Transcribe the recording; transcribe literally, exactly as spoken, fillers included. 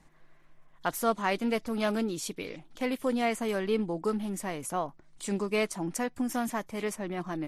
앞서 바이든 대통령은 이십일 캘리포니아에서 열린 모금 행사에서 중국의 정찰풍선 사태를 설명하며